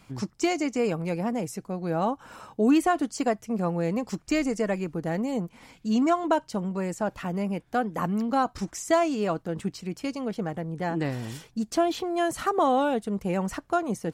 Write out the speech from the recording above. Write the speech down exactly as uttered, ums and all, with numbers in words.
국제 제재 영역이 하나 있을 거고요. 오이사 조치 같은 경우에는 국제 제재라기보다는 이명박 정부에서 단행했던 남과 북 사이의 어떤 조치를 취해진 것이 말합니다. 네. 이천십 년 삼월 좀 대형 사건이 있었죠.